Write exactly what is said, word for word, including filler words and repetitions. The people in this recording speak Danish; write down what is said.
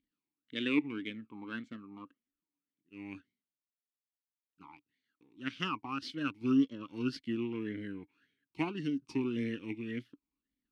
Jeg laver dem igen. Du må gerne samle dem op. Ja. Nej. Jeg har bare svært ved at adskille øh, kærlighed til øh, O G F